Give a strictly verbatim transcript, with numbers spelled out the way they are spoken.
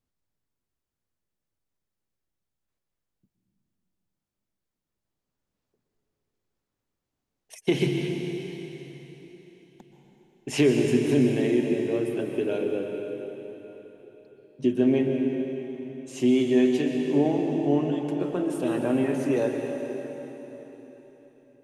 Sí, uno se termina divirtiendo bastante, la verdad. Yo también, sí, yo de hecho hubo hubo una época cuando estaba en la universidad